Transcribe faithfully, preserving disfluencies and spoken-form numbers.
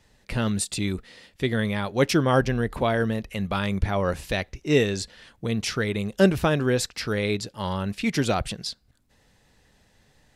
comes to figuring out what your margin requirement and buying power effect is when trading undefined risk trades on futures options.